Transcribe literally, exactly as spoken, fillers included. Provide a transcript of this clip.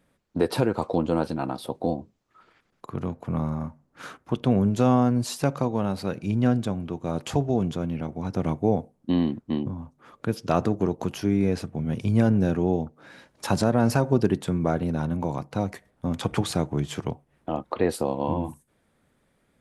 내 차를 갖고 운전하진 않았었고, 그렇구나. 보통 운전 시작하고 나서 이 년 정도가 초보 운전이라고 하더라고. 음, 음, 어, 그래서 나도 그렇고 주위에서 보면 이 년 내로 자잘한 사고들이 좀 많이 나는 것 같아. 어, 접촉사고 위주로. 아, 그래서, 음.